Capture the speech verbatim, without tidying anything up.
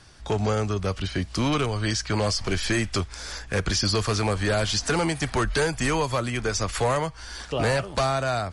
comando da prefeitura, uma vez que o nosso prefeito é, precisou fazer uma viagem extremamente importante, eu avalio dessa forma, claro, né, para